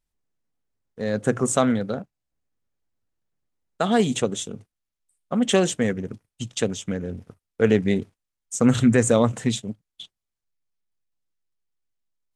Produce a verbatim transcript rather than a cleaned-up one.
e, takılsam ya da daha iyi çalışırım. Ama çalışmayabilirim. Hiç çalışmayabilirim. Öyle bir sanırım dezavantajım.